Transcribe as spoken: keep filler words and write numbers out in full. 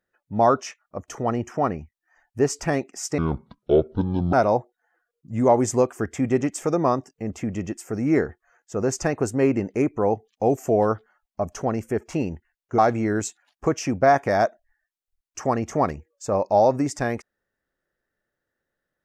March of twenty twenty. This tank stands up in the metal. You always look for two digits for the month and two digits for the year. So this tank was made in April oh four of twenty fifteen. Five years puts you back at twenty twenty. So all of these tanks